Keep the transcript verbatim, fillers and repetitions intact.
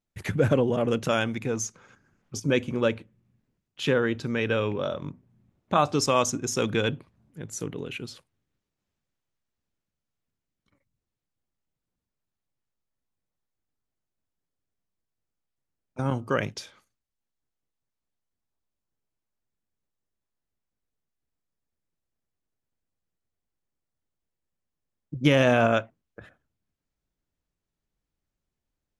think about a lot of the time because just making like cherry tomato um, pasta sauce is so good. It's so delicious. Oh, great. Yeah,